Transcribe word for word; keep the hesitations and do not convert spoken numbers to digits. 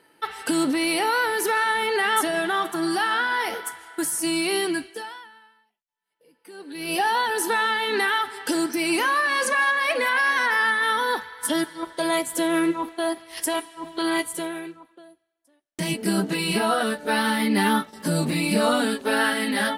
Could be yours right now. Turn off the lights, we're seeing the dark. It could be yours right now. Could be yours right now. Turn off the lights, turn off the, turn off the lights, turn off the. They could be yours right now. Could be yours right now.